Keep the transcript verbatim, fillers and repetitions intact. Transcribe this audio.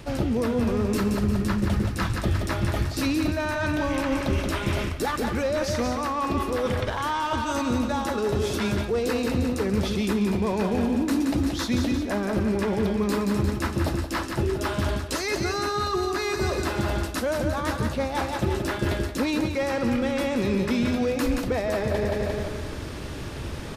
Woman, sea-land woman, like a dress on for a thousand dollars. She wails and she moans. Sea-land woman, wiggle, wiggle, her like a cat. Wink at a man and he winks back.